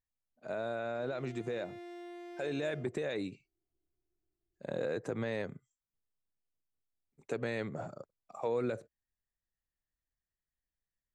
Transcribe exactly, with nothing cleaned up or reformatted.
آه لا مش دفاع. هل اللاعب بتاعي آه تمام. تمام. هقول لك.